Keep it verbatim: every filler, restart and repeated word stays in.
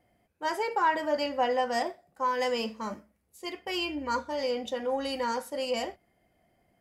வசை பாடுவதில் வல்லவர் காளமேகம். சிற்பியின் மகள் என்ற நூலின் ஆசிரியர்